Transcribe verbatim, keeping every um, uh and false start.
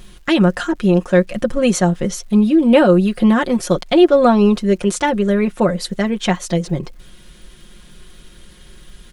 I am a copying clerk at the police office, and you know you cannot insult any belonging to the constabulary force without a chastisement.